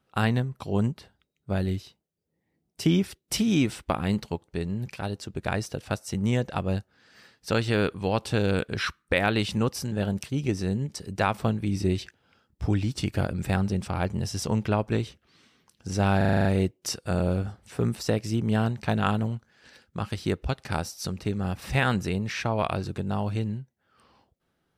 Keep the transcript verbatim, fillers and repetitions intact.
einem Grund, weil ich tief, tief beeindruckt bin, geradezu begeistert, fasziniert, aber solche Worte spärlich nutzen, während Kriege sind, davon, wie sich Politiker im Fernsehen verhalten. Es ist unglaublich. Seit äh, fünf, sechs, sieben Jahren, keine Ahnung, mache ich hier Podcasts zum Thema Fernsehen, schaue also genau hin